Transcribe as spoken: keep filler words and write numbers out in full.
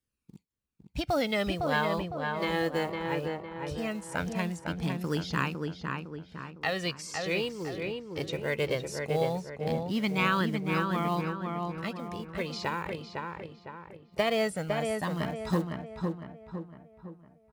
People who know me People well know, me well know that know I, that I can sometimes be painfully shy. shy. I was extremely, extremely introverted, introverted in school, in school. And even now even in the real world, real world, I can be pretty shy. Pretty shy. That is unless that is someone poke, poke, poke, poke.